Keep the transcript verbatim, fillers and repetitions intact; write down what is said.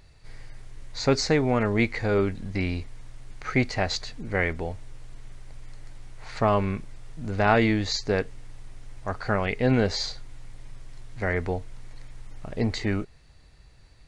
So let's say we want to recode the pretest variable from the values that are currently in this variable uh, into